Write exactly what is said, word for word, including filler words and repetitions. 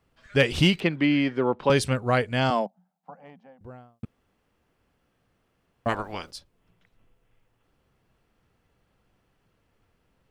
that he can be the replacement right now for A J Brown. Robert Woods.